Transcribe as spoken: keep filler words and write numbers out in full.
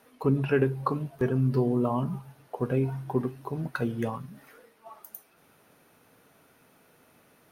குன்றெடுக்கும் பெருந்தோளான் கொடைகொடுக்கும் கையான்!